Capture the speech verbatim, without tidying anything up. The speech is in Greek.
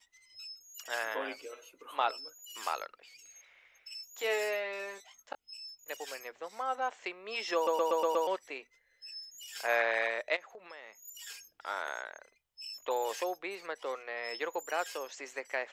Ε, Μπορεί και όχι, μάλλον, μάλλον όχι. Και την επόμενη εβδομάδα θυμίζω το, το, το, ότι ε, έχουμε ε, το showbiz με τον ε, Γιώργο Μπράτσο στις δεκαεφτά